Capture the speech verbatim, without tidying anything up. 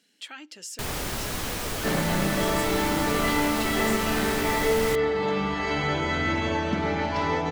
Try to search.